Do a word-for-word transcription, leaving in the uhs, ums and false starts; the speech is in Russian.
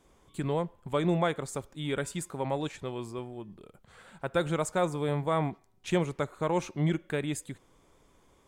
кино, войну Microsoft и российского молочного завода. А также рассказываем вам, чем же так хорош мир корейских